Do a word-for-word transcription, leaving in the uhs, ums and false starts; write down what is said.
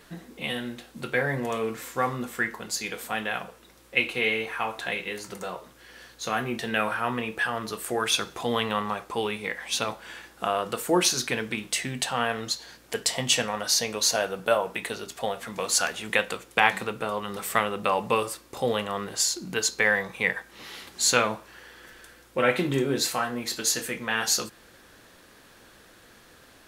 and the bearing load from the frequency to find out, aka how tight is the belt. So I need to know how many pounds of force are pulling on my pulley here. So uh, the force is going to be two times the tension on a single side of the belt because it's pulling from both sides. You've got the back of the belt and the front of the belt both pulling on this, this bearing here. So what I can do is find the specific mass of